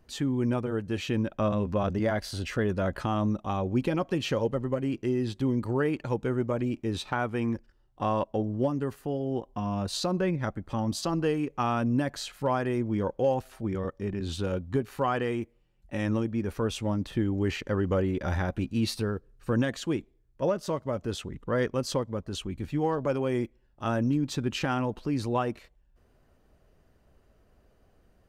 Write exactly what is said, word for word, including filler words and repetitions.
to another edition of uh, the Access A Trader dot com uh, weekend update show. Hope everybody is doing great. Hope everybody is having uh, a wonderful uh, Sunday. Happy Palm Sunday. Uh, next Friday we are off. We are. It is uh, Good Friday, and let me be the first one to wish everybody a happy Easter for next week. But let's talk about this week, right? Let's talk about this week. If you are, by the way, uh, new to the channel, please like.